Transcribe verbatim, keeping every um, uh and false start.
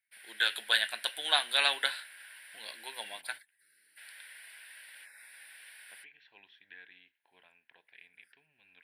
Udah kebanyakan tepung lah, enggak lah udah. Enggak, gue gak makan. Tapi solusi dari kurang protein itu menurut